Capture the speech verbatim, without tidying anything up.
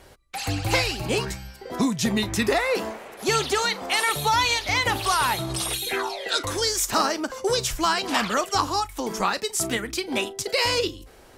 Hey, Nate! Who'd you meet today? You do it, Enterfly and Enterfly! A quiz time! Which flying member of the Heartful tribe inspirited Nate today?